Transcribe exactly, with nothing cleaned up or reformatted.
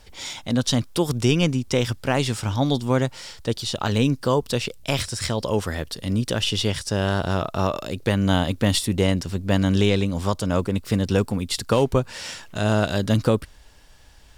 En dat zijn toch dingen die tegen prijzen verhandeld worden, dat je ze alleen koopt als je echt het geld over hebt. En niet als je zegt, uh, uh, uh, ik, ben, uh, ik ben student of ik ben een leerling of wat dan ook en ik vind het leuk om iets te kopen. Uh, uh, dan koop je